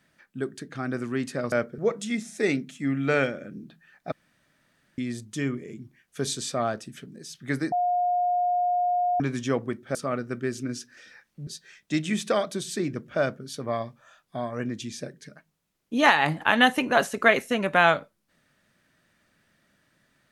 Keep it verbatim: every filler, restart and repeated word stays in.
looked at kind of the retail purpose. What do you think you learned about what he is doing for society from this? Because the the job with the side of the business, did you start to see the purpose of our, our energy sector? Yeah, and I think that's the great thing about